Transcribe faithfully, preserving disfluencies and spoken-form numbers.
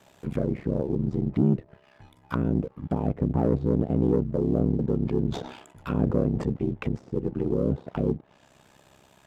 very short ones indeed, and by comparison any of the longer dungeons are going to be considerably worse. I